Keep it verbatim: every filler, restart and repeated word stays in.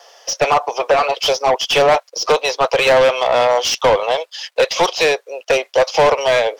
z tematów wybranych przez nauczyciela zgodnie z materiałem szkolnym. Twórcy tej platformy